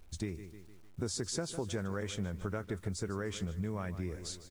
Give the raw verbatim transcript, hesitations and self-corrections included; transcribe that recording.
D. The successful generation and productive consideration of new ideas.